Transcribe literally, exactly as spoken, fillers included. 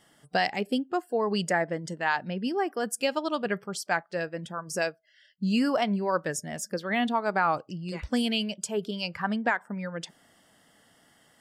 But I think before we dive into that, maybe like let's give a little bit of perspective in terms of you and your business, because we're going to talk about you yes. planning, taking, and coming back from your maternity.